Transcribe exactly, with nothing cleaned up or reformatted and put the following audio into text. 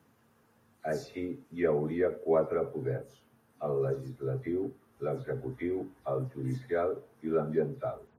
Així hi hauria quatre poders: el legislatiu, l'executiu, el judicial i l'ambiental.